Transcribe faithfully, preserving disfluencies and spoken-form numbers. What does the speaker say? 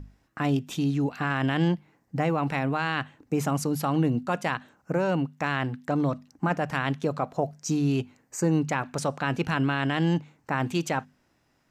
ไอ ที ยู อาร์ นั้นได้วางแผนว่าปีสองพันยี่สิบเอ็ดก็จะเริ่มการกำหนดมาตรฐานเกี่ยวกับ หกจี ซึ่งจากประสบการณ์ที่ผ่านมานั้นการที่จะ